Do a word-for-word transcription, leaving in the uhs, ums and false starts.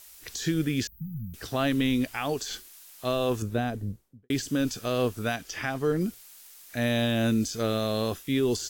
to the climbing out of that basement of that tavern, and uh, feels